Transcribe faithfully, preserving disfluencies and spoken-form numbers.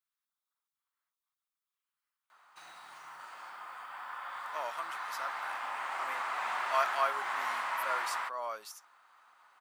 Oh, one hundred percent, mate. I mean, I, I would be very surprised